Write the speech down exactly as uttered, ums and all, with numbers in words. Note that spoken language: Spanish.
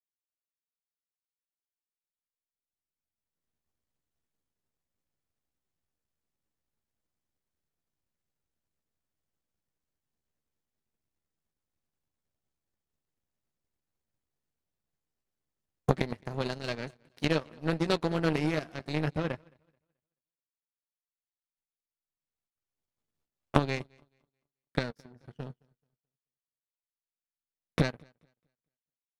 Ok, me estás volando la cabeza. Quiero, no entiendo cómo no leía a Klein hasta ahora. Ok, claro, se me falló. Claro.